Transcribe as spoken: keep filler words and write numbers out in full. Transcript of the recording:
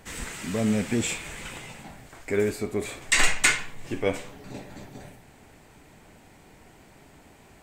банная печь, кровица тут типа